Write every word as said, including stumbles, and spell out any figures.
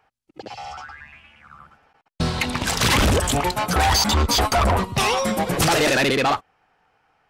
别别别别别别别